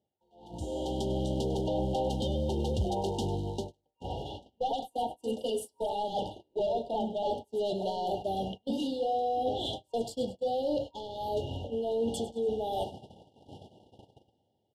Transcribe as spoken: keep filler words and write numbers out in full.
What's up, T K Squad? Welcome back to another video. So today I'm going to do my